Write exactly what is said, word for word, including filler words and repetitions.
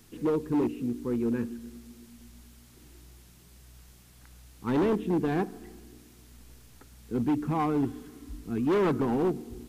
no commission for UNESCO. I mentioned that because a year ago